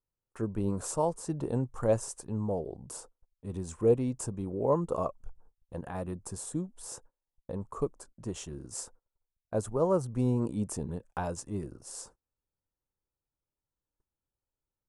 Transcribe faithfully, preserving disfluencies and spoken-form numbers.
After being salted and pressed in molds, it is ready to be warmed up and added to soups and cooked dishes, as well as being eaten as is.